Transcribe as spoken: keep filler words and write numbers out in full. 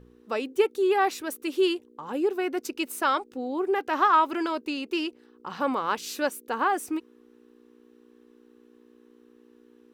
वैद्यकीयाश्वस्तिः आयुर्वेदचिकित्सां पूर्णतः आवृणोति इति अहम् आश्वस्तः अस्मि।